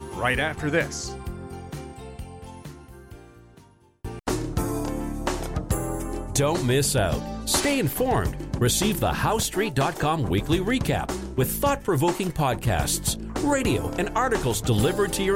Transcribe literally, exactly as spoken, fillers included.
right after this. Don't miss out. Stay informed. Receive the How Straight dot com weekly recap with thought-provoking podcasts, radio, and articles delivered to your